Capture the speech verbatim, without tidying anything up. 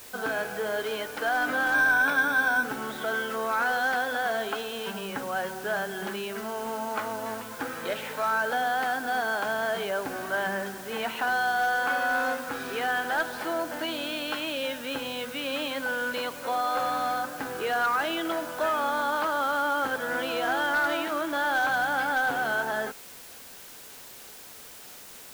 بدر تمام صلوا عليه وسلموا يشفع لنا يوم الزحام يا نفس طيبي باللقاء يا عين قاري أعينا